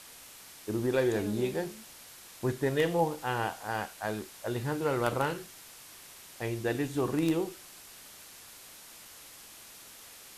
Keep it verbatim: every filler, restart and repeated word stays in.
Erubiel Ávila Villegas, pues tenemos a, a, a Alejandro Albarrán, a Indalecio Ríos,